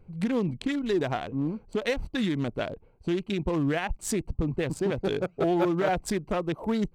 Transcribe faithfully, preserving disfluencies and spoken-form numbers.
grundkul i det här. Mm. Så efter gymmet där så gick jag in på ratsit punkt se vet du. Och Ratsit hade skit